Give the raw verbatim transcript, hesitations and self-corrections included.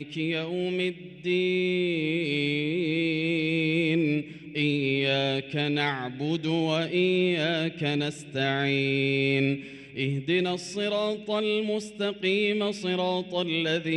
يوم الدين إياك نعبد وإياك نستعين اهدنا الصراط المستقيم صراط الذين